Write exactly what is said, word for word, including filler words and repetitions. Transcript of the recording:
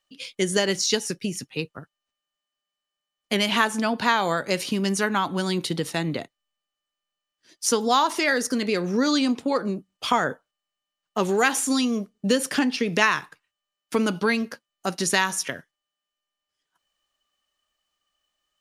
is that it's just a piece of paper. And it has no power if humans are not willing to defend it. So lawfare is going to be a really important part of wrestling this country back from the brink of disaster.